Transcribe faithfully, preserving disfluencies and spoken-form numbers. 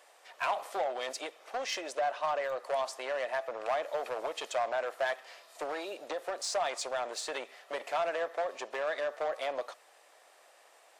Outflow winds, it pushes that hot air across the area. It happened right over Wichita. Matter of fact, three different sites around the city: Mid-Continent Airport, Jabera Airport, and McCall.